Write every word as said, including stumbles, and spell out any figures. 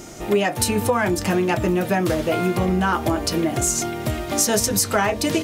We have two forums coming up in November that you will not want to miss. So subscribe to the